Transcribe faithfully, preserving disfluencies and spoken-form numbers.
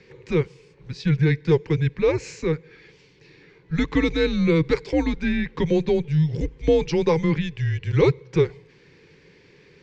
Monsieur le directeur, prenez place. Le colonel Bertrand Laudet, commandant du groupement de gendarmerie du, du Lot.